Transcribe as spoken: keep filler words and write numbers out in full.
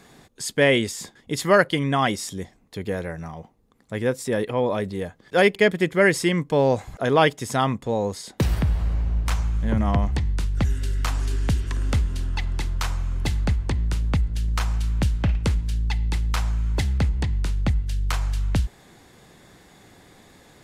space. It's working nicely together now. Like, that's the whole idea. I kept it very simple. I like the samples. You know.